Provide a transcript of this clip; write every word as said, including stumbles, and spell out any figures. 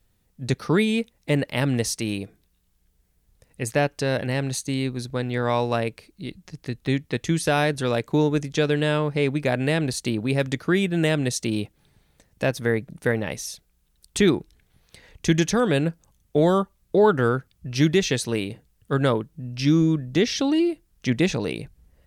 Decree an amnesty. Is that uh, an amnesty was when you're all like, the, the, the two sides are like cool with each other now? Hey, we got an amnesty. We have decreed an amnesty. That's very, very nice. Two, to determine or order judiciously. Or no, judicially? Judicially.